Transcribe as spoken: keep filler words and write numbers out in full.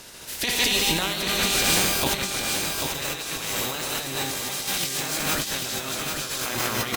fifty-nine percent. Okay. Okay. The last ten minutes, seven percent of those are right